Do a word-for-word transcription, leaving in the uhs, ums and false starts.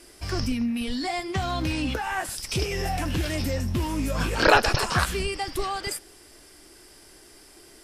Dimmi le nomi. Best killer, campione del buio. Sfida il tuo destino.